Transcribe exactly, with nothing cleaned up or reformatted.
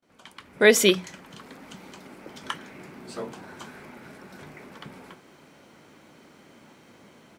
Where is he? So.